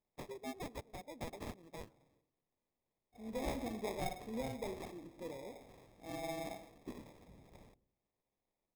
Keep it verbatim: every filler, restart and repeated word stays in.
이런 경제가 진행될 수 있도록 어,